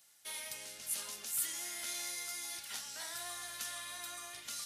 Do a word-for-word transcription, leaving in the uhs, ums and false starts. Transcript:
从此他们